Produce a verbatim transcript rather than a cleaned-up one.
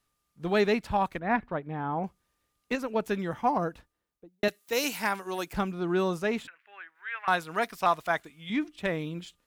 the way they talk and act right now isn't what's in your heart, but yet they haven't really come to the realization and fully realize and reconcile the fact that you've changed